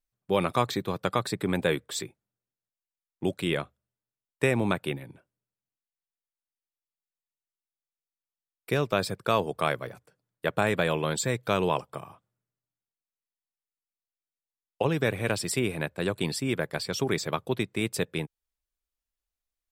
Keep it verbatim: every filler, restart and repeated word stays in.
vuonna kaksituhattakaksikymmentäyksi. Lukija Teemu Mäkinen. Keltaiset kauhukaivajat ja päivä, jolloin seikkailu alkaa. Oliver heräsi siihen, että jokin siivekäs ja suriseva kutitti itsepin